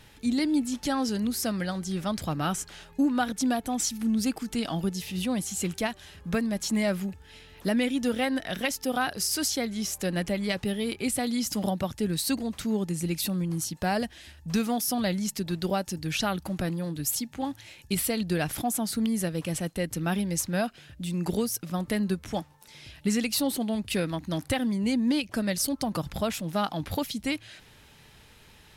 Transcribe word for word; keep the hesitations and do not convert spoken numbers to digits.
Il est midi quinze, nous sommes lundi vingt-trois mars ou mardi matin si vous nous écoutez en rediffusion et si c'est le cas, bonne matinée à vous. La mairie de Rennes restera socialiste. Nathalie Appéré et sa liste ont remporté le second tour des élections municipales, devançant la liste de droite de Charles Compagnon de six points et celle de la France Insoumise avec à sa tête Marie Mesmer d'une grosse vingtaine de points. Les élections sont donc maintenant terminées, mais comme elles sont encore proches, on va en profiter